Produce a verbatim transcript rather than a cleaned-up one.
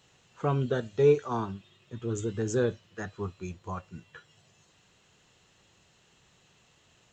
From that day on, it was the desert that would be important.